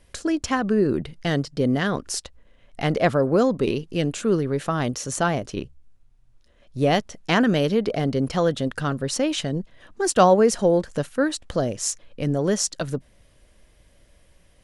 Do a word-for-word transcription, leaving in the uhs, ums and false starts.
strictly tabooed and denounced, and ever will be in truly refined society. Yet, animated and intelligent conversation must always hold the first place in the list of the